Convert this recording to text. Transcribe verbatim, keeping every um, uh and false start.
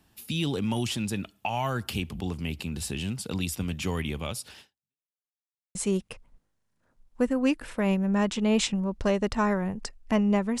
feel emotions and are capable of making decisions, at least the majority of us. Zeke, with a weak frame, imagination will play the tyrant and never